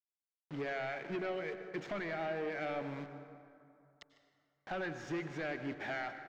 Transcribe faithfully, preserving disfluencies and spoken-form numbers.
Yeah, you know, it, it's funny, I um, had a zigzaggy path